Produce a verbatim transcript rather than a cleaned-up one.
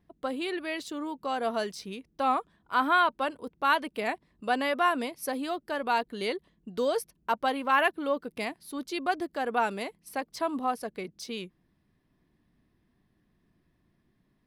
पहिल बेर शुरू कऽ रहल छी तँ अहाँ अपन उत्पादकेँ बनयबामे सहयोग करबाक लेल दोस्त आ परिवारक लोककेँ सूचीबद्ध करबामे सक्षम भऽ सकैत छी।